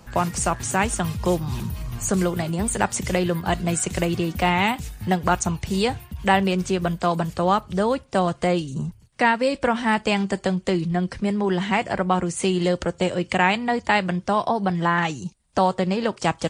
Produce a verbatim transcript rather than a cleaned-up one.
ព័ន្ធផ្សព្វផ្សាយសង្គមសំលោកអ្នកនាងស្ដាប់សេចក្តីលំអិតនៃសេចក្តីរាយការណ៍និងបទសម្ភាសន៍ដែលមានជាបន្តបន្ទាប់ដូចតទៅការវាយប្រហារទាំងទទឹងទិសនិងគ្មានមូលហេតុរបស់រុស្ស៊ីលើប្រទេសអ៊ុយក្រែននៅតែបន្តអូសបន្លាយតទៅនេះលោកចាប់ច